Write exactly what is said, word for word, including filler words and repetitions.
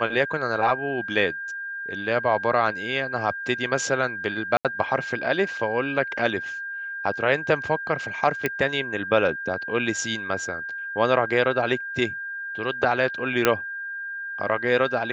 وليكن هنلعبه بلاد. اللعبة عبارة عن ايه؟ انا هبتدي مثلا بالبلد بحرف الالف، فاقول لك الف. هتروح انت مفكر في الحرف التاني من البلد، هتقول لي سين مثلا. وانا راح جاي رد عليك ت، ترد عليا تقول لي ر. اروح جاي رد عليك